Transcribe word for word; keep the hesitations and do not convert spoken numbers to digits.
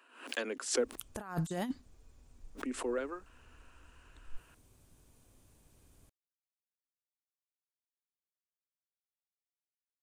And accept trage be forever.